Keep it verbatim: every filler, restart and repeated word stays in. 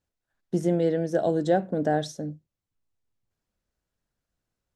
Bizim yerimizi alacak mı dersin?